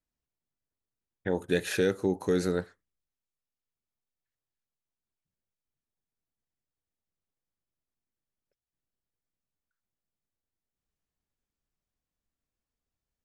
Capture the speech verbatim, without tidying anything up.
É o Jack Chan com coisa, né?